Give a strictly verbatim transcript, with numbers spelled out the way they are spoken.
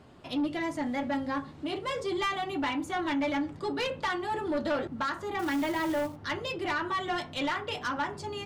ఎన్నికల సందర్భంగా నిర్మల్ జిల్లాలోని బైంసా మండలం కుబేట్ తన్నూరు ముదోల్ బాసర మండలాల్లో అన్ని గ్రామాల్లో ఎలాంటి అవాంఛనీయ